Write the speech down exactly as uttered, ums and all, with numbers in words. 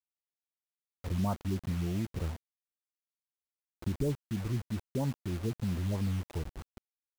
Аромат летнего утра, кипящий друг девчонки из очень гневного корпуса.